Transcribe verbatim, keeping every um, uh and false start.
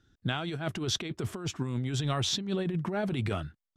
Now you have to escape the first room using our simulated gravity gun.